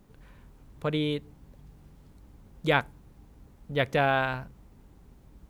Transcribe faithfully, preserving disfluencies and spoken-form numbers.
พอดีอยากอยากจะ